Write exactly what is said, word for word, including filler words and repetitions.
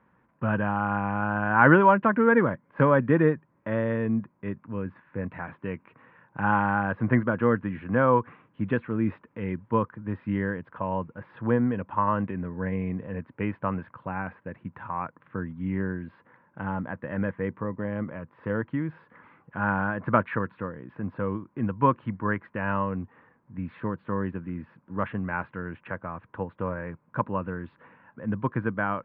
But uh, I really wanted to talk to him anyway. So I did it, and it was fantastic. Uh, some things about George that you should know. He just released a book this year. It's called A Swim in a Pond in the Rain, and it's based on this class that he taught for years um, at the M F A program at Syracuse. Uh, it's about short stories. And so in the book, he breaks down these short stories of these Russian masters, Chekhov, Tolstoy, a couple others. And the book is about